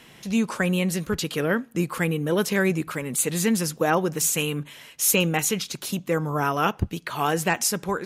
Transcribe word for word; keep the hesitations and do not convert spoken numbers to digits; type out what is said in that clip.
to the Ukrainians in particular, the Ukrainian military, the Ukrainian citizens as well, with the same, same message to keep their morale up, because that support